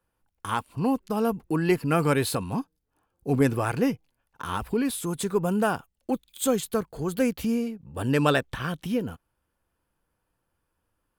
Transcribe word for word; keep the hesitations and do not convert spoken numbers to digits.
आफ्नो तलब उल्लेख नगरेसम्म उम्मेद्वारले आफूले सोचेको भन्दा उच्च स्तर खोज्दै थिए भन्ने मलाई थाहा थिएन।